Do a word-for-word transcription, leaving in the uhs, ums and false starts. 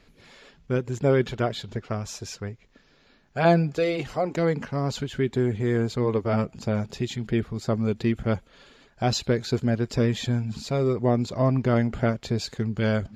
But there's no introduction to class this week. And the ongoing class which we do here is all about uh, teaching people some of the deeper aspects of meditation, so that one's ongoing practice can bear